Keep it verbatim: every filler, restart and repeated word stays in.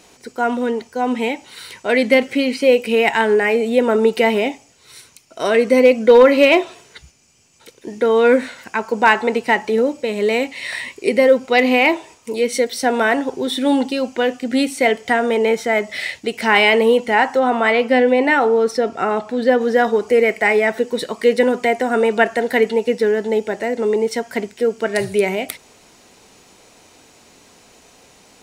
तो कम हो कम है। और इधर फिर से एक है अलना, ये मम्मी का है। और इधर एक डोर है, डोर आपको बाद में दिखाती हूँ। पहले इधर ऊपर है ये सब सामान। उस रूम के ऊपर की भी सेल्फ था, मैंने शायद दिखाया नहीं था। तो हमारे घर में ना वो सब पूजा वूजा होते रहता है या फिर कुछ ओकेजन होता है तो हमें बर्तन खरीदने की ज़रूरत नहीं पड़ता है। मम्मी ने सब खरीद के ऊपर रख दिया है।